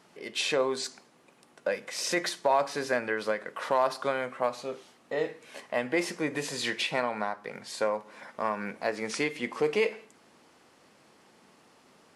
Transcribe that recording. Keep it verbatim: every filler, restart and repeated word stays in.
it shows like six boxes and there's like a cross going across it, and basically this is your channel mapping. So um, as you can see, if you click it,